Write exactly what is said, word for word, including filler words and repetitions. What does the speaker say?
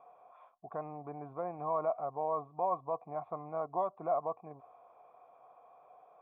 وكان بالنسبه لي ان هو لا، بوظ بوظ بطني احسن من إن انا جعت، لا بطني